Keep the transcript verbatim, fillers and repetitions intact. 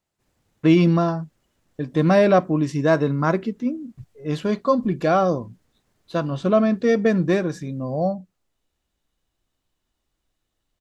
Prima, el tema de la publicidad, del marketing, eso es complicado. O sea, no solamente es vender, sino